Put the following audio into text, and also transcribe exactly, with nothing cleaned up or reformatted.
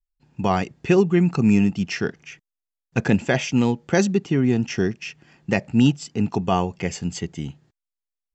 by Pilgrim Community Church, a confessional Presbyterian church that meets in Cubao, Quezon City.